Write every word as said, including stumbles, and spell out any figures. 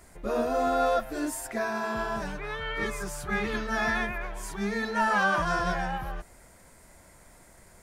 Above the sky, it's a sweet life, sweet life.